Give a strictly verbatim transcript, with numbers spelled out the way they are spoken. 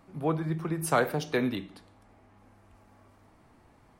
wurde die Polizei verständigt.